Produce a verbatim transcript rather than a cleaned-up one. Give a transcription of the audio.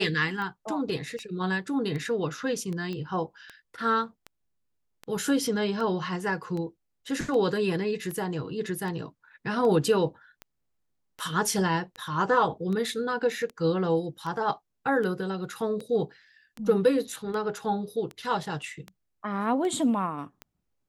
点来了，重点是什么呢？重点是我睡醒了以后，他，我睡醒了以后，我还在哭，就是我的眼泪一直在流，一直在流。然后我就爬起来，爬到我们是那个是阁楼，我爬到二楼的那个窗户，准嗯备从那个窗户跳下去。啊，为什么？